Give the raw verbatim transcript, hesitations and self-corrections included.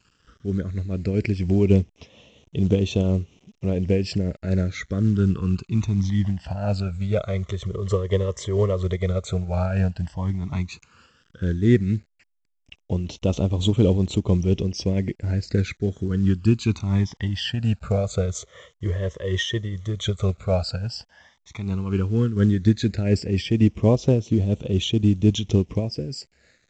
wo mir auch nochmal deutlich wurde, in welcher oder in welcher einer spannenden und intensiven Phase wir eigentlich mit unserer Generation, also der Generation Y und den folgenden eigentlich äh, leben und dass einfach so viel auf uns zukommen wird. Und zwar heißt der Spruch: When you digitize a shitty process, you have a shitty digital process. Ich kann ja nochmal wiederholen: When you digitize a shitty process, you have a shitty digital process.